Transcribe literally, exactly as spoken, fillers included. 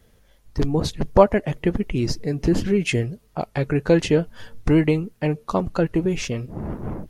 The most important activities in this region are agriculture, breeding and comb cultivation.